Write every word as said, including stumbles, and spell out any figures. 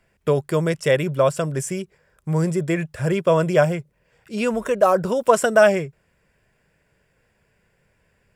Tokyo में cherry blossom ॾिसी मुंहिंजी दिलि ठरी पवंदी आहे। इहो मूंखे ॾाढो पसंदि आहे।